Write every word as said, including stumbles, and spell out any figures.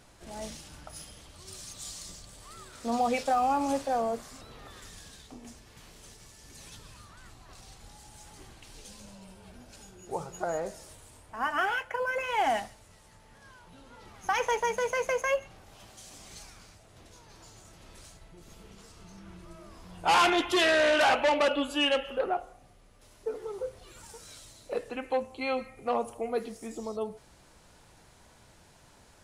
Mas... Não morri pra uma, morri pra outra. Porra, K S. Caraca, mané! Sai, sai, sai, sai, sai, sai, sai! Ah, mentira! Bomba do Zira, filha da... É triple kill. Nossa, como é difícil mandar um...